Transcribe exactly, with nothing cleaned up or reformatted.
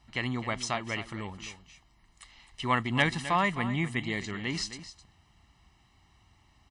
getting your website ready for launch. If you want to be notified when new videos are released,